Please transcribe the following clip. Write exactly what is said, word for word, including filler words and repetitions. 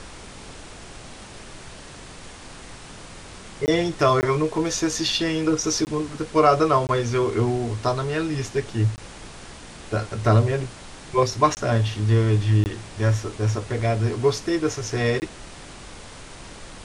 Então, eu não comecei a assistir ainda essa segunda temporada não, mas eu, eu tá na minha lista aqui. Tá, tá na minha lista. Gosto bastante de, de- dessa, dessa pegada. Eu gostei dessa série.